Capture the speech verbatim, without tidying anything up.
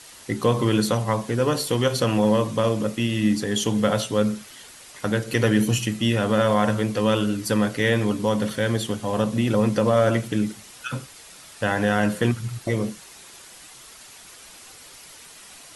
الكوكب اللي صح وكده. بس وبيحصل مغامرات بقى، ويبقى فيه زي ثقب أسود، حاجات كده بيخش فيها بقى. وعارف انت بقى الزمكان والبعد الخامس والحوارات دي، لو انت بقى ليك في ال... يعني الفيلم هيعجبك.